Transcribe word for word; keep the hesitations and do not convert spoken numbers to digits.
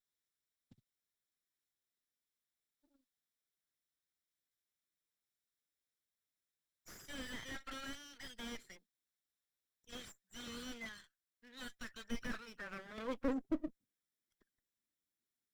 El problema del D F es divina. Los tacos de carnitas no me gustan.